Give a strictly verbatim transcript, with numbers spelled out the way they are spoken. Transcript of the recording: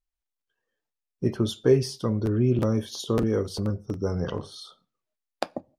It was based on the real-life story of Samantha Daniels.